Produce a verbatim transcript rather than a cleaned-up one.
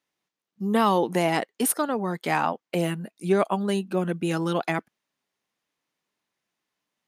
know that it's gonna work out and you're only gonna be a little ap